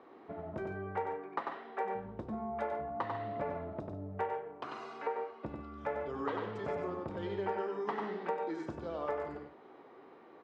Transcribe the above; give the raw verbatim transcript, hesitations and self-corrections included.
The rent is not paid and the room is darkened.